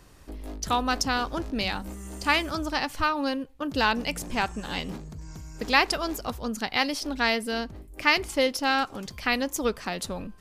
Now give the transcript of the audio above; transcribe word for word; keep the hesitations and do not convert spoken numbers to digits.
Traumata und mehr, teilen unsere Erfahrungen und laden Experten ein. Begleite uns auf unserer ehrlichen Reise, kein Filter und keine Zurückhaltung.